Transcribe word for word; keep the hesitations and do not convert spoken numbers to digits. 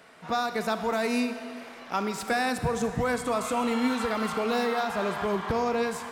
Que están por ahí, a mis fans, por supuesto, a Sony Music, a mis colegas, a los productores.